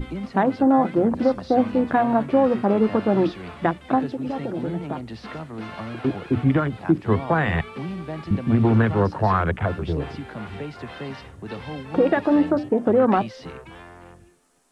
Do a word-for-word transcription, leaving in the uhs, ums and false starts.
最初の原子力潜水艦が供与されることに楽観的だと述べました。If you don't stick to a plan, you will never acquire the capability. 計画に沿ってそれを待つ